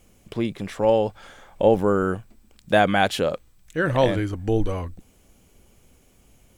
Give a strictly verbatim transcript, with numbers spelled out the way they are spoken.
complete control over that matchup. Aaron Holiday's and, a bulldog.